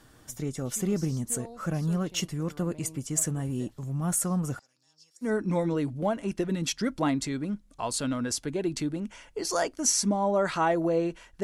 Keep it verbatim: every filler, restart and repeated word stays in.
Встретила в Сребренице, хоронила четвертого из пяти сыновей в массовом захоронении. Normally one eighth of an inch drip line tubing, also known as spaghetti tubing, is like the smaller highway